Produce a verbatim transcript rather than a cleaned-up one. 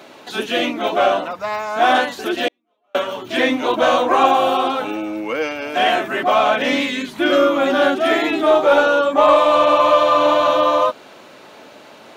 That's the jingle bell. That's the jingle bell. Jingle bell rock. Everybody's doing a jingle bell rock.